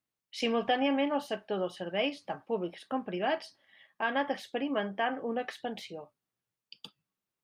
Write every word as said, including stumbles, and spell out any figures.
Simultàniament el sector dels serveis, tant públics com privats, ha anat experimentant una expansió.